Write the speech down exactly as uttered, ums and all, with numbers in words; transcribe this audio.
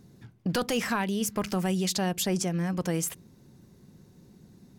Do tej hali sportowej jeszcze przejdziemy, bo to jest